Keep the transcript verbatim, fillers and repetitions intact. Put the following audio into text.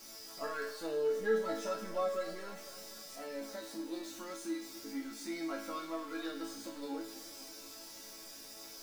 Alright, so here's my chopping block right here. I cut some glue first so you, you can see in my filling rubber video, this is some of the wood